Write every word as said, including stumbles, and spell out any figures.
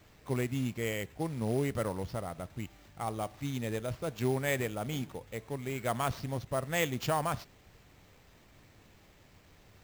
mercoledì che è con noi, però lo sarà da qui alla fine della stagione, dell'amico e collega Massimo Sparnelli. Ciao Massimo.